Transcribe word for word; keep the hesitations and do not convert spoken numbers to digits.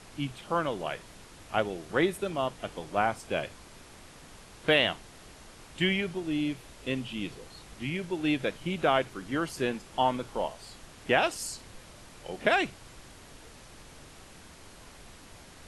eternal life. I will raise them up at the last day. Bam. Do you believe in Jesus? Do you believe that he died for your sins on the cross? Yes? Okay.